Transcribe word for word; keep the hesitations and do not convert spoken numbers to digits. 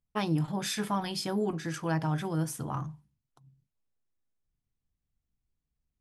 但以后释放了一些物质出来，导致我的死亡。